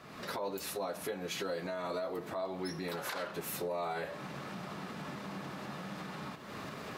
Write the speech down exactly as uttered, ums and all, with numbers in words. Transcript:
call this fly finished right now. That would probably be an effective fly.